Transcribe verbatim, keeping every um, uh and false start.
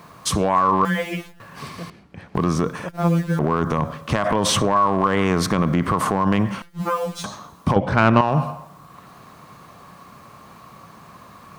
soiree. What is it? The word though. Capital Soiree is going to be performing. Pocano.